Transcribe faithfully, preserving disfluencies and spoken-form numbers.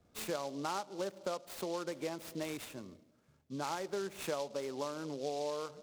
shall not lift up sword against nation, neither shall they learn war